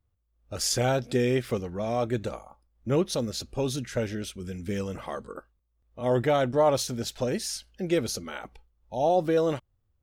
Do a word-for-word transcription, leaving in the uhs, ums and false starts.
A sad day for the Ra Gada. Notes on the supposed treasures within Valen Harbor. Our guide brought us to this place and gave us a map. All Valen